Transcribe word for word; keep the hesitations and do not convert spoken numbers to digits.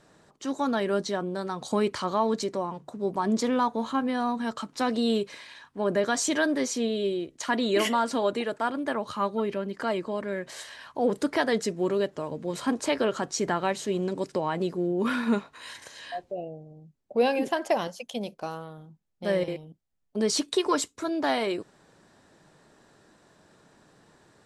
주거나 이러지 않는 한 거의 다가오지도 않고 뭐 만지려고 하면 그냥 갑자기 뭐 내가 싫은 듯이 자리 일어나서 어디로 다른 데로 가고 이러니까 이거를 어, 어떻게 해야 될지 모르겠더라고. 뭐 산책을 같이 나갈 수 있는 것도 아니고. 맞아요. 고양이는 산책 안 시키니까. 네. 예. 근데 시키고 싶은데